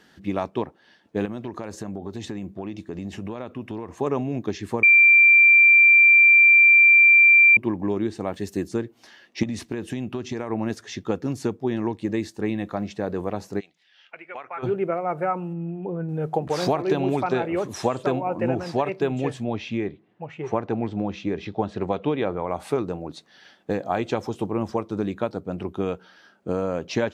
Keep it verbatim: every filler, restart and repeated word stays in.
Pilator, elementul care se îmbogățește din politică, din sudoarea tuturor, fără muncă și fără glorios al acestei țări și disprețuind tot ce era românesc și cătând să pui în loc idei străine ca niște adevărați străini. Adică Parcă Partidul Liberal avea în componența foarte lui multe, fanarioți foarte, sau alte nu, foarte mulți moșieri, moșieri. Foarte mulți moșieri și conservatorii aveau la fel de mulți. Aici a fost o problemă foarte delicată pentru că ceea